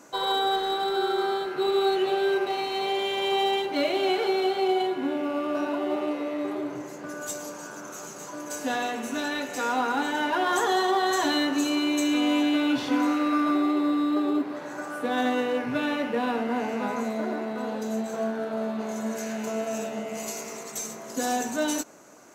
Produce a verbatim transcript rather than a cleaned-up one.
सर्वदा सर्व